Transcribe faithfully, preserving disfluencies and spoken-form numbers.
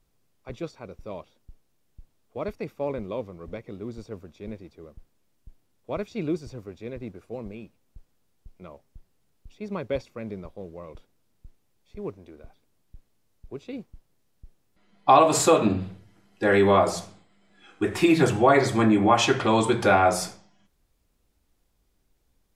I just had a thought. What if they fall in love and Rebecca loses her virginity to him? What if she loses her virginity before me? No. She's my best friend in the whole world. She wouldn't do that. Would she? All of a sudden, there he was, with teeth as white as when you wash your clothes with Daz.